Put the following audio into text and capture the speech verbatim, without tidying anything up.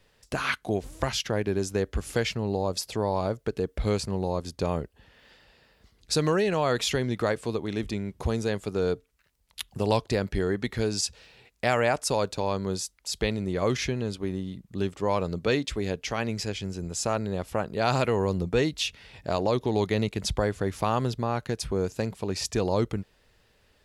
stuck or frustrated as their professional lives thrive, but their personal lives don't. So Marie and I are extremely grateful that we lived in Queensland for the the lockdown period, because our outside time was spent in the ocean as we lived right on the beach. We had training sessions in the sun in our front yard or on the beach. Our local organic and spray-free farmers markets were thankfully still open.